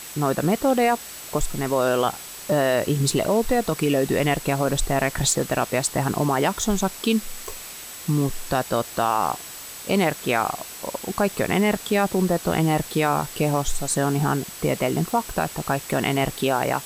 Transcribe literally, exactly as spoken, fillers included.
noita metodeja, koska ne voi olla ö, ihmisille outoja. Toki löytyy energiahoidosta ja regressioterapiasta ihan oma jaksonsakin, mutta tota, energia, kaikki on energiaa, tunteet on energiaa kehossa. Se on ihan tieteellinen fakta, että kaikki on energiaa ja